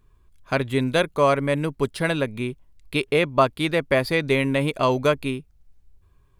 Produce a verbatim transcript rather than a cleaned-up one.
ਹਰਜਿੰਦਰ ਕੌਰ ਮੈਨੂੰ ਪੁੱਛਣ ਲੱਗੀ ਕਿ ਇਹ ਬਾਕੀ ਦੇ ਪੈਸੇ ਦੇਣ ਨਹੀਂ ਆਊਗਾ ਕੀ.